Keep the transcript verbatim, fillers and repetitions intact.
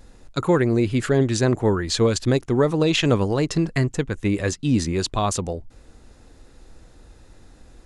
Accordingly, he framed his enquiry so as to make the revelation of a latent antipathy as easy as possible.